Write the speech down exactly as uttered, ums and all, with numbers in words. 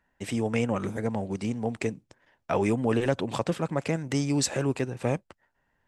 في يومين ولا حاجة موجودين ممكن، او يوم وليلة تقوم خاطف لك مكان دي يوز حلو كده، فاهم؟